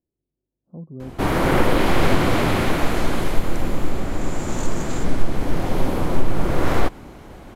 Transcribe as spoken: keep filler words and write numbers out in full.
How do I...